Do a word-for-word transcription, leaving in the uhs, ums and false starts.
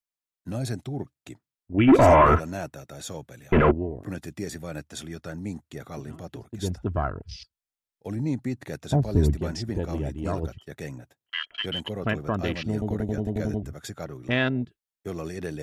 Naisen turkki. We are näätää tai soopelia. In a war. Brunetti tiesi vain, että se oli jotain minkkiä kalliin paturkista. Oli niin pitkä, että se paljasti vain hyvin kauniit jalkat ja kengät, joiden korot olivat aivan liian korkeat käytettäväksi kaduilla, jolla oli edelleen